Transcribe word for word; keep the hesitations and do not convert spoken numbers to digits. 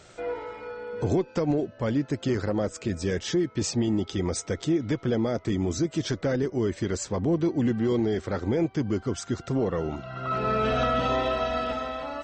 Год таму палітыкі, грамадскія дзеячы, пісьменнікі і мастакі, дыпламаты і музыкі чыталі ў эфіры «Свабоды» улюбёныя фрагменты быкаўскіх твораў.